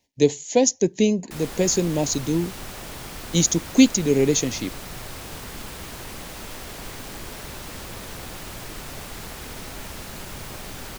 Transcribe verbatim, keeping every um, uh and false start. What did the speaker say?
the first thing the person must do is to quit the relationship.